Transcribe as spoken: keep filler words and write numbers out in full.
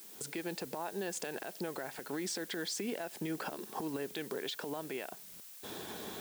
was given to botanist and ethnographic researcher C F Newcomb, who lived in British Columbia.